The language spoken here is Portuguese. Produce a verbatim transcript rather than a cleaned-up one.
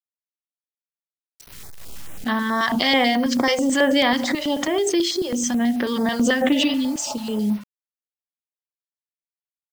Ah, é, nos países asiáticos já até existe isso, né? Pelo menos é o que o Juninho ensina.